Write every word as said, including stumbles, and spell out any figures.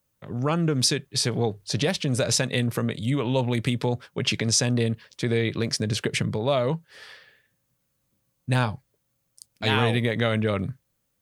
random su- su- well, suggestions that are sent in from you lovely people, which you can send in to the links in the description below. Now, are now. you ready to get going, Jordan?